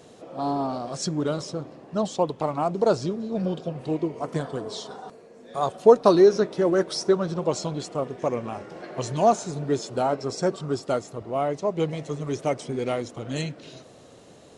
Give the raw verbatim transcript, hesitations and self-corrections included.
a, a segurança, não só do Paraná, do Brasil e o mundo como um todo atento a isso. A fortaleza que é o ecossistema de inovação do Estado do Paraná. As nossas universidades, as sete universidades estaduais, obviamente as universidades federais também,